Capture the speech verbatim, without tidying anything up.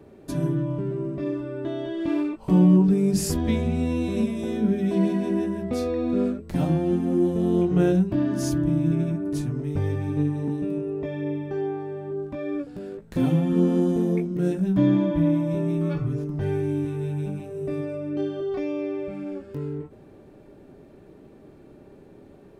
Holy Spirit, come and speak to me. Come and be with me.